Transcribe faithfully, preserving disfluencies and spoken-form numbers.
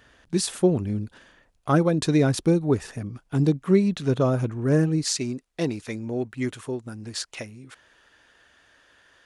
This forenoon I went to the iceberg with him, and agreed that I had rarely seen anything more beautiful than this cave.